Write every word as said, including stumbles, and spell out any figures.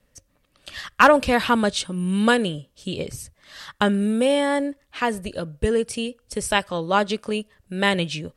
I don't care how much money he is. A man has the ability to psychologically manage you.